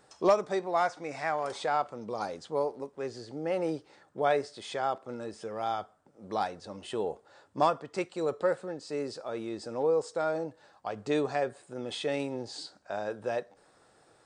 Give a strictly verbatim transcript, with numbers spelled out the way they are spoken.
A lot of people ask me how I sharpen blades. Well, look, there's as many ways to sharpen as there are blades, I'm sure. My particular preference is I use an oil stone. I do have the machines uh, that